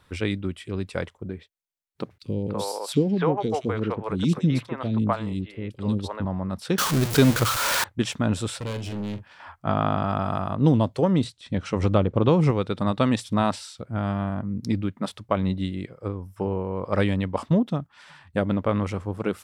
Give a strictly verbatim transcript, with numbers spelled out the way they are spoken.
вже йдуть і летять кудись. Тобто, то з цього боку, якщо говорити про їхні наступальні дії, то вони в основному на цих відтинках більш-менш зосереджені. А, ну, натомість, якщо вже далі продовжувати, то натомість в нас а, йдуть наступальні дії в районі Бахмута. Я би, напевно, вже говорив